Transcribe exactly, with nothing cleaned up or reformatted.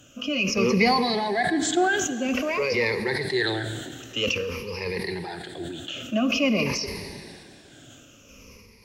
I'm kidding. So it's available at all record stores? Is that correct? Right. Yeah, Record Theater. Theater will have it in about a week. No kidding. Yes.